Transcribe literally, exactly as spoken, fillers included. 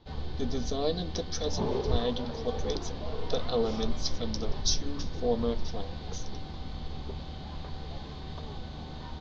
The design of the present flag incorporates the elements from the two former flags.